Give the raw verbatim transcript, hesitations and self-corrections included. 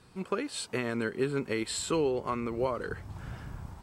in place, and there isn't a soul on the water.